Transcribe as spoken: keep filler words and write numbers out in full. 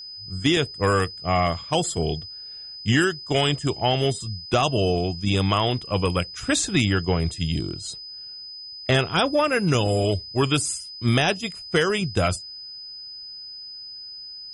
vehicle or uh, household, you're going to almost double the amount of electricity you're going to use. And I want to know where this magic fairy dust